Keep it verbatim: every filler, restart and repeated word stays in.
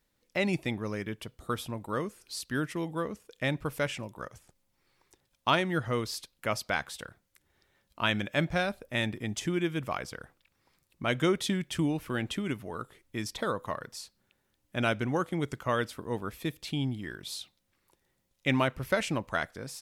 anything related to personal growth, spiritual growth, and professional growth. I am your host, Gus Baxter. I am an empath and intuitive advisor. My go-to tool for intuitive work is tarot cards, and I've been working with the cards for over fifteen years. In my professional practice,